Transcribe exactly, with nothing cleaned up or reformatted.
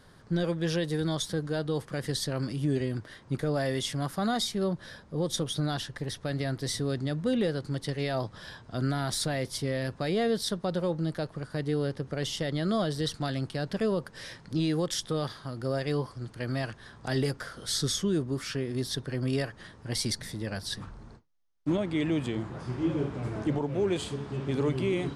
на рубеже девяностых годов профессором Юрием Николаевичем Афанасьевым. Вот, собственно, наши корреспонденты сегодня были. Этот материал на сайте появится подробно, как проходило это прощание. Ну, а здесь маленький отрывок. И вот что говорил, например, Олег Сысуев, бывший вице-премьер Российской Федерации. Многие люди, и Бурбулис, и другие,